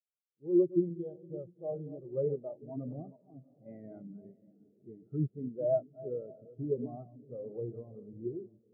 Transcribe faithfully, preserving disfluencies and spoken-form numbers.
We're looking at uh, starting at a rate of about one a month and increasing that uh, to two a month uh, later on in the year.